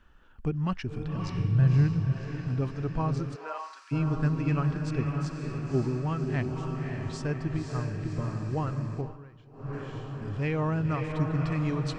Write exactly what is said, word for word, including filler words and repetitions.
but much of it has been measured, and of the deposits known to be within the United States, over one half are said to be owned by one corporation. They are enough to continue its